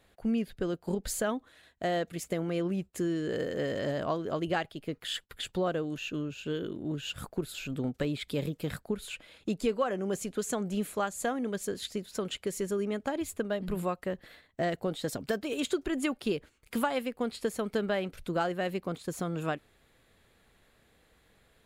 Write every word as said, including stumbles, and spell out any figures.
comido pela corrupção, uh, por isso tem uma elite uh, oligárquica que, que explora os, os, os recursos de um país que é rico em recursos e que agora, numa situação de inflação e numa situação de escassez alimentar, isso também provoca uh, contestação. Portanto, isto tudo para dizer o quê? Que vai haver contestação também em Portugal e vai haver contestação nos vários